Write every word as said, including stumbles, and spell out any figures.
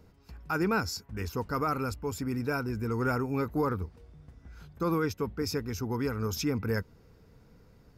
además de socavar las posibilidades de lograr un acuerdo. Todo esto pese a que su gobierno siempre ha